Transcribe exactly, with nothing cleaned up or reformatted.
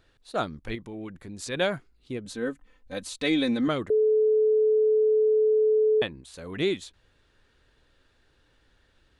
Some people would consider, he observed, that stealing the motor... And so it is.